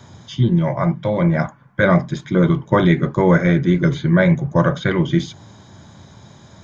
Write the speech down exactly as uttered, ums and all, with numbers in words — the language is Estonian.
Gino Antonia penaltist löödud golliga Go Ahead Eaglesi mängu korraks elu sisse.